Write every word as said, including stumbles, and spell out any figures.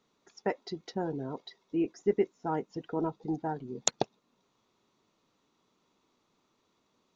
Expected turnout, the exhibit sites had gone up in value.